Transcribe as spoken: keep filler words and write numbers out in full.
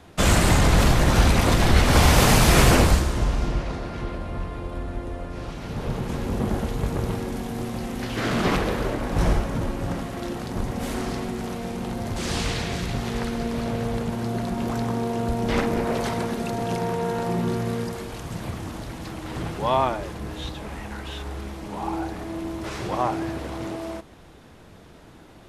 Why, Mister Anderson? Why? Why?